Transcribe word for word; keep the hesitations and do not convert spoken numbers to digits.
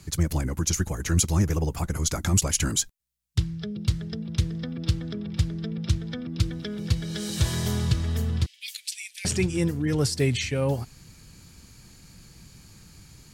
Rates may apply. No purchase required. Terms apply. Available at pocket host dot com slash terms. Investing in Real Estate show.